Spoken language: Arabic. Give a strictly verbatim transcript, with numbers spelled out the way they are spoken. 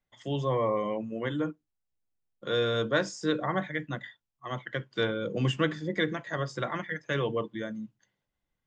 محفوظة ومملة. آه، بس عمل حاجات ناجحة، عمل حاجات، آه، ومش مج- فكرة ناجحة بس، لا عمل حاجات حلوة برضو يعني.